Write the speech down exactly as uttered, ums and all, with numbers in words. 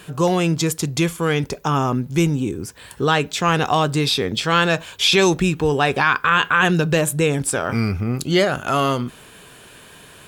going just to different um, venues, like trying to audition, trying to show people like I, I, I'm the best dancer. Mm-hmm. Yeah. Um,